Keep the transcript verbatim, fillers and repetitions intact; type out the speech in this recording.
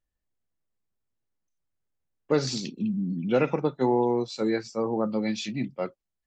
Pues mm, yo recuerdo que vos habías estado jugando Genshin Impact.